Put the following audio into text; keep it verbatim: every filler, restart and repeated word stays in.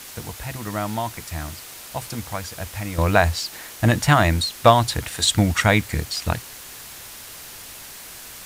that were peddled around market towns, often priced at a penny or less, and at times bartered for small trade goods like